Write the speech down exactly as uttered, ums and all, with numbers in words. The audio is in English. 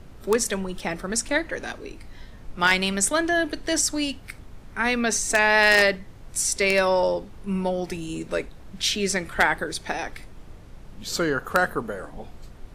wisdom we can from his character that week. My name is Linda, but this week I'm a sad, stale, moldy, like, cheese and crackers pack. So you're a Cracker Barrel.